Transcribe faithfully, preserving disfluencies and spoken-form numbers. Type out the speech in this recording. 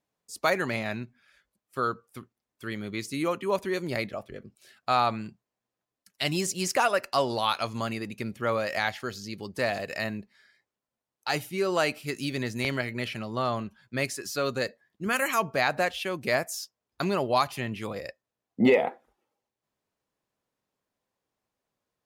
Spider-Man for th- three movies. Do you do all three of them? Yeah, he did all three of them. Um, and he's he's got like a lot of money that he can throw at Ash versus Evil Dead. And I feel like his, even his name recognition alone makes it so that no matter how bad that show gets, I'm going to watch and enjoy it. Yeah.